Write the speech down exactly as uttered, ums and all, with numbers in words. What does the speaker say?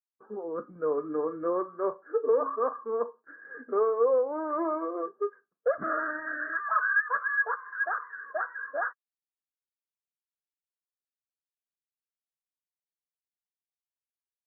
Oh, no, no, no, no. Oh, oh, oh.